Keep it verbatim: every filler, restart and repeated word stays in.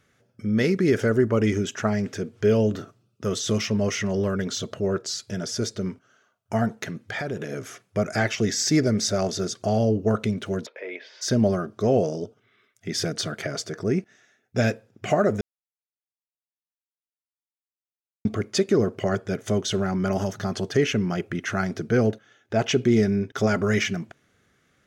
maybe if everybody who's trying to build those social emotional learning supports in a system aren't competitive, but actually see themselves as all working towards a similar goal, he said sarcastically, that part of the particular part that folks around mental health consultation might be trying to build, that should be in collaboration.